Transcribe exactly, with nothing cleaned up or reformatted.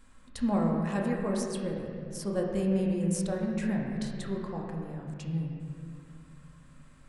Tomorrow, have your horses ready, so that they may be in starting trim at two o'clock in the afternoon.